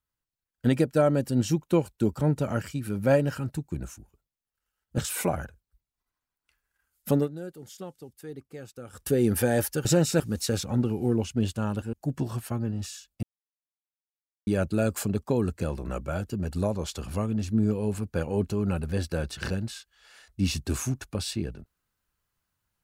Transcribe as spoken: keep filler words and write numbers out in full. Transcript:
En ik heb daar met een zoektocht door krantenarchieven weinig aan toe kunnen voegen. Dat is flarden. Van der Neut ontsnapte op tweede kerstdag tweeënvijftig. Er zijn slechts met zes andere oorlogsmisdadigers koepelgevangenis. Via het luik van de kolenkelder naar buiten, met ladders de gevangenismuur over, per auto naar de West-Duitse grens, die ze te voet passeerden.